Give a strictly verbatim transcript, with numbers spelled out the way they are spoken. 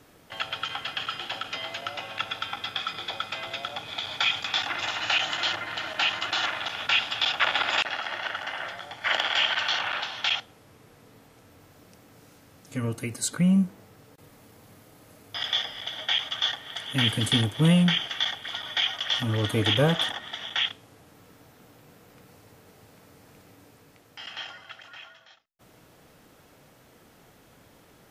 You can rotate the screen and you continue playing and rotate it back.